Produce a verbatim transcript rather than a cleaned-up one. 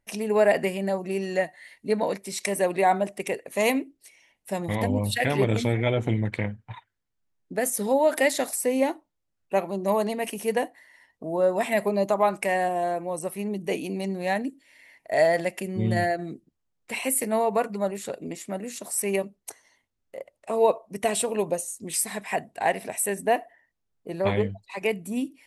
ليه الورق ده هنا، وليه ال- ليه ما قلتش كذا، وليه عملت كذا، فاهم؟ اه فمهتم اه بشكل كاميرا البنت. شغالة في المكان. بس هو كشخصية، رغم ان هو نمكي كده، و- واحنا كنا طبعا كموظفين متضايقين منه يعني، آه لكن مم. آم، تحس ان هو برضو ملوش، مش ملوش شخصية. هو بتاع شغله بس، مش صاحب حد، عارف الاحساس ده؟ اللي هو بيعمل أيوة. الحاجات دي